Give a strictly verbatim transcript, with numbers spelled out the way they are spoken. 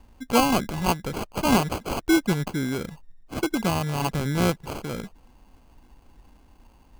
glad to have this chance of speaking to you. This is not a nervous place.